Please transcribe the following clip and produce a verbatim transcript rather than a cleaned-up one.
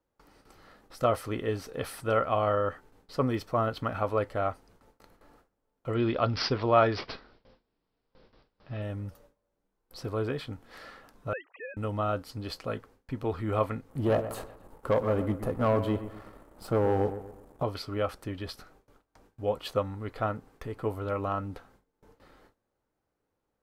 Starfleet is if there are some of these planets might have like a a really uncivilized um, civilization, like nomads and just like people who haven't yet got very good technology. So obviously we have to just watch them. We can't take over their land.